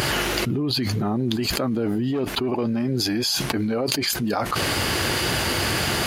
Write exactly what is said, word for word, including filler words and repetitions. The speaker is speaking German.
Lusignan liegt an der Via Turonensis, dem nördlichsten Jakobsweg.